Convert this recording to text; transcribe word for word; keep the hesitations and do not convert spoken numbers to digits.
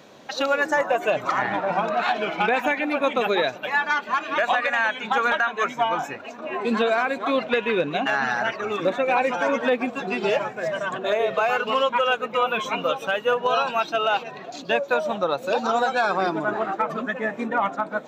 চারশো করে চাইতেছেন, বেচা কিনি কত করে? বেচা কিনা তিনশো করে দাম করছে বলছে। তিনশো আর একটু উঠলে দিবেন না দর্শক? আর একটু উঠলে কিন্তু দিবে। এই বাইরের মুরগগুলো কিন্তু অনেক সুন্দর, সাইজেও বড়, মাশাআল্লাহ দেখতেও সুন্দর আছে।